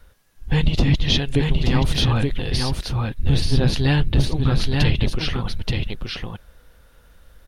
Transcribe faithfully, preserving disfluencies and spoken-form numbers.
Wenn die technische Entwicklung nicht aufzuhalten ist, müssen wir das Lernen des Umgangs mit Technik beschleunigen.